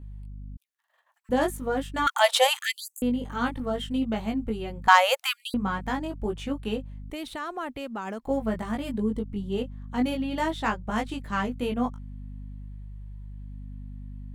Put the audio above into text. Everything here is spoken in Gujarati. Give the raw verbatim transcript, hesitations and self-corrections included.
દસ વર્ષના અજય અને તેની આઠ વર્ષની બહેન પ્રિયંકાએ તેમની માતાને પૂછ્યું કે તે શા માટે બાળકો વધારે દૂધ પીએ અને લીલા શાકભાજી ખાય તેનો